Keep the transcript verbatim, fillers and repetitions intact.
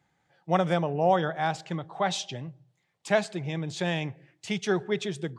One of them, a lawyer, asked him a question, testing him and saying, "Teacher, which is the